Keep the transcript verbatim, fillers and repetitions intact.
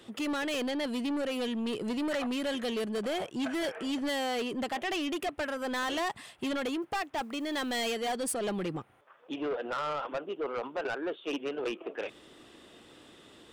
முக்கியமான என்னென்ன விதிமுறைகள் விதிமுறை மீறல்கள் இருந்தது, இது இது இந்த கட்டடம் இடிக்கப்படுறதுனால இதனோட இம்பாக்ட் அப்படின்னு நம்ம எதையாவது சொல்ல முடியுமா? இது நான் வந்து இது ஒரு ரொம்ப நல்ல செய்தின்னு வைத்துக்கிறேன்.